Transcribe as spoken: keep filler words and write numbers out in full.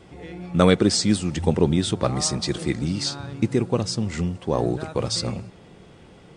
Não é preciso de compromisso para me sentir feliz e ter o coração junto a outro coração.